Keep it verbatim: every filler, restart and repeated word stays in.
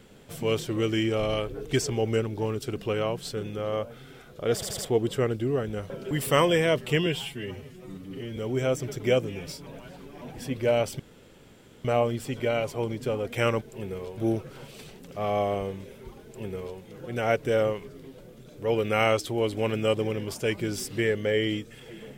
for us to really uh, get some momentum going into the playoffs, and uh, that's what we're trying to do right now. We finally have chemistry. You know, we have some togetherness. You see guys smiling, you see guys holding each other accountable. You know, we'll, um, you know, we're not out there rolling eyes towards one another when a mistake is being made.